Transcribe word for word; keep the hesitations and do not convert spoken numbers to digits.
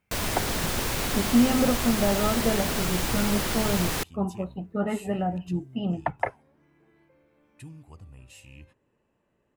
Es miembro fundador de la Asociación de Jóvenes Compositores de la Argentina.